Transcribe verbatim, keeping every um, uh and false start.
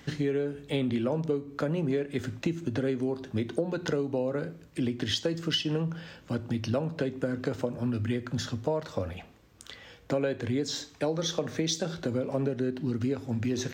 En die landbou kan nie meer effektief bedryf word met onbetroubare elektrisiteitsvoorsiening wat met lang tydperke van onderbrekings gepaard gaan nie. Talle het reeds elders gaan vestig terwyl ander dit oorweeg om besig